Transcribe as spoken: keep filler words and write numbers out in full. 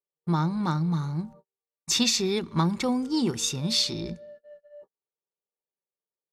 忙忙忙，其实忙中亦有闲时。